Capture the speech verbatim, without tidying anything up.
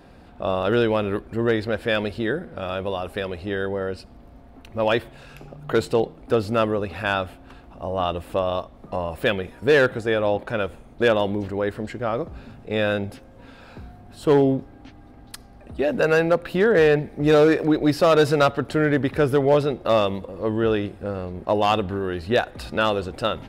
Uh, I really wanted to raise my family here. Uh, I have a lot of family here, whereas my wife, Crystal, does not really have a lot of uh, uh, family there because they had all kind of they had all moved away from Chicago, and so yeah, then I ended up here, and you know we, we saw it as an opportunity because there wasn't um, a really um, a lot of breweries yet. Now there's a ton,